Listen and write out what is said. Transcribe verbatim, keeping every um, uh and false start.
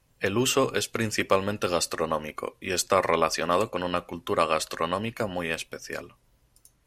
El uso es principalmente gastronómico y está relacionado con una cultura gastronómica muy especial.